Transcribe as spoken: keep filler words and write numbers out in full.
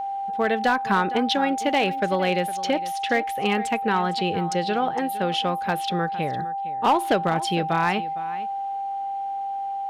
Supportive dot com and join today for the latest tips, tricks, and technology in digital and social customer care. Also brought to you by